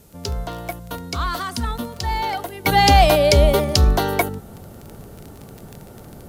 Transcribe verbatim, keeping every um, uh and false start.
A razão do meu viver